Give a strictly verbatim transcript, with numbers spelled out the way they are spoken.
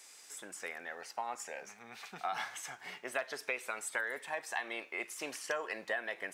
consistency in their responses. Mm-hmm. uh, so is that just based on stereotypes? I mean, it seems so endemic and